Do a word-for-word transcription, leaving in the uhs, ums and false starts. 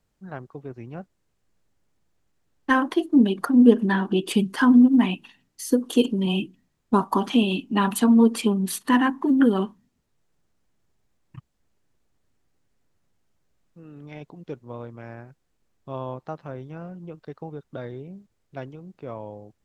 Làm công việc gì nhất? Tao thích mấy công việc nào về truyền thông như này, sự kiện này, hoặc có thể làm trong môi trường startup cũng được. Ừ, nghe cũng tuyệt vời mà. Ờ, tao thấy nhá, những cái công việc đấy là những kiểu